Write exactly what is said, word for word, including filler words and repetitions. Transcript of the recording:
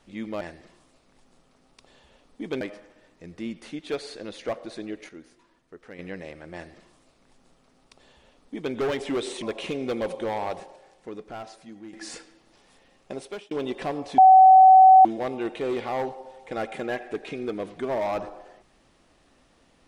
you might. We might indeed teach us and instruct us in your truth. We pray in your name. Amen. We've been going through a, the kingdom of God for the past few weeks. And especially when you come to wonder, okay, how can I connect the kingdom of God